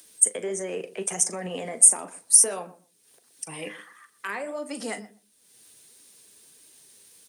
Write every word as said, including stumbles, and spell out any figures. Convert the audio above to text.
it is a, a testimony in itself. So right. I love vegan.